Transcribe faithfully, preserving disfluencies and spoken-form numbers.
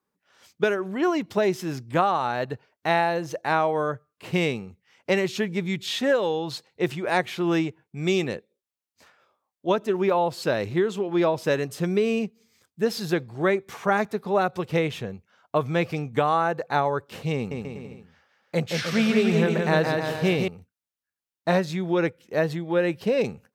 But it really places God as our king. And it should give you chills if you actually mean it. What did we all say? Here's what we all said. And to me, this is a great practical application of making God our king and treating him as a king, as you would a, as you would a king.